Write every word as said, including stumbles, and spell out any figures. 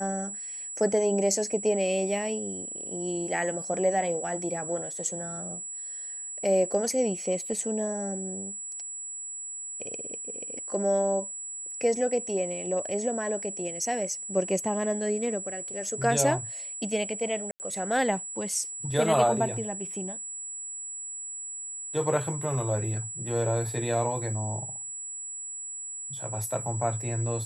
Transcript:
fuente de ingresos que tiene ella y y a lo mejor le dará igual, dirá: "Bueno, esto es una", eh, ¿cómo se dice? Esto es una, mm, eh, como, ¿qué es lo que tiene? Lo es lo malo que tiene, ¿sabes? Porque está ganando dinero por alquilar su casa Ya, y tiene que tener una cosa mala, pues yo tener no que lo compartir haría. la piscina. Yo, por ejemplo, no lo haría. Yo era, sería algo que no, o sea, va a estar compartiendo